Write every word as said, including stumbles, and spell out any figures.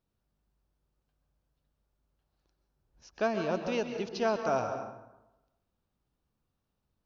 Sky, ответ, девчата!